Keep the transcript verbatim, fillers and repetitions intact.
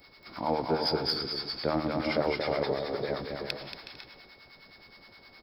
All of this is done in a short while.